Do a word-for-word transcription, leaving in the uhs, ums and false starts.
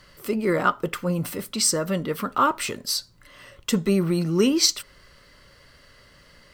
figure out between fifty-seven different options. To be released